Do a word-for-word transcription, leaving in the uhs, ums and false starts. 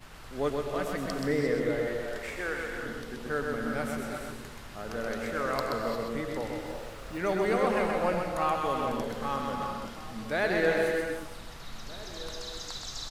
What was blessing to me as I shared, prepared my message uh, that I share out with other people, you know, we all have one problem in common, and that is